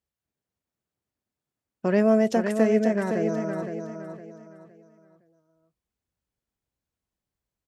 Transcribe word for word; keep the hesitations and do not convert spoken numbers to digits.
それはめちゃくちゃ夢があるな。